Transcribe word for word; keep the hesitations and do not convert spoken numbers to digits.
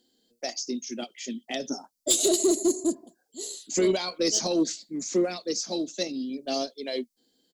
best introduction ever. throughout this whole throughout this whole thing, uh, you know,